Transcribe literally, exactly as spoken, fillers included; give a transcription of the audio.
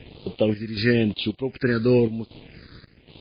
botar os dirigentes, o próprio treinador,